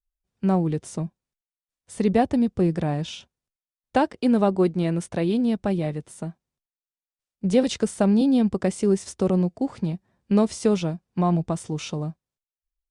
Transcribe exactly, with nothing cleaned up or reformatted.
На улицу. С ребятами поиграешь. Так и новогоднее настроение появится. Девочка с сомнением покосилась в сторону кухни, но все же маму послушала.